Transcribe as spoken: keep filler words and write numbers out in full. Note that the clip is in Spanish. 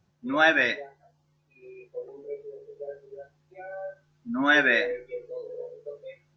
nueve, nueve,